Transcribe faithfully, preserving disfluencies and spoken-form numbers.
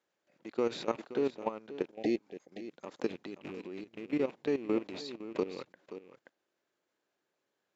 Because after one the date, I mean after the date you are going, maybe after you going to simple what.